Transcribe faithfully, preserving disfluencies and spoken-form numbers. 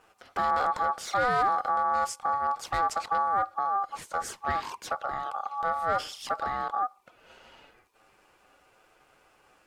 Bei der Tür ist neunundzwanzig Minuten ist es wach zu bleiben, ruhig zu bleiben.